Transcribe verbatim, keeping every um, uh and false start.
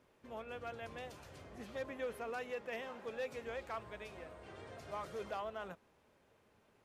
मोहल्ले वाले में जिसमें भी जो सलाहियतें हैं उनको लेके जो है काम करेंगे। वाक़ई दावना।